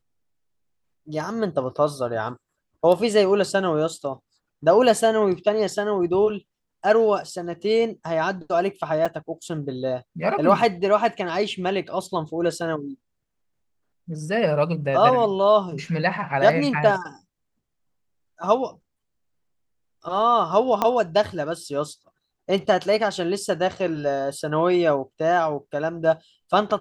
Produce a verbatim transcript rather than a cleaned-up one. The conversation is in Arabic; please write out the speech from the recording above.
يا عم انت بتهزر يا عم. هو في زي اولى ثانوي يا اسطى؟ ده اولى ثانوي وثانيه ثانوي دول اروق سنتين هيعدوا عليك في حياتك، اقسم بالله. يا راجل، الواحد الواحد كان عايش ملك اصلا في اولى ثانوي. ازاي يا راجل؟ ده ده اه أنا والله. مش ملاحق على يا اي ابني انت، حاجه. هو اه هو هو الدخله بس يا اسطى. انت هتلاقيك عشان لسه داخل آه، ثانويه وبتاع والكلام ده، فانت